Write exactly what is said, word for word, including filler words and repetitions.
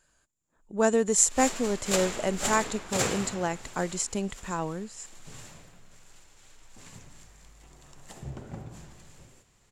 Whether the speculative and practical intellect are distinct powers.